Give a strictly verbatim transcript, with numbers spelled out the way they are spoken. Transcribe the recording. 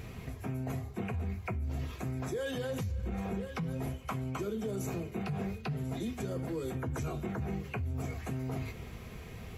Yeah, yeah. Dirty Gaston. Leave that boy. Jump.